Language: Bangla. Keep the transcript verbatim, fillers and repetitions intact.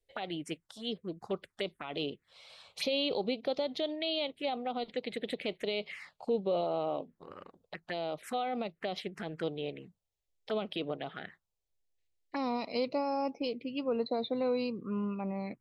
পারি যে কি হ- ঘটতে পারে। সেই অভিজ্ঞতার জন্যেই আর কি আমরা হয়তো কিছু কিছু ক্ষেত্রে খুব আহ, একটা ফার্ম একটা সিদ্ধান্ত নিয়ে নিই। তোমার কি মনে হয়? হ্যাঁ, এটা ঠি- ঠিকই বলেছো আসলে ওই উম, মানে